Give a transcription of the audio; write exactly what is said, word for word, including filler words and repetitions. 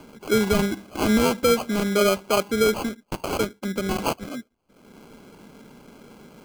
is an unnoticed member of population international.